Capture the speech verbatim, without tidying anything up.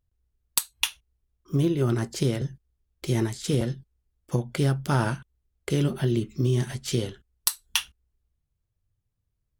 Million acel tyen acel pok ki apar kelo alip mia acel.